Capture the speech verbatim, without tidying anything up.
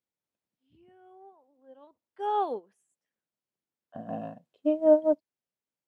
You little ghost. Uh, cute.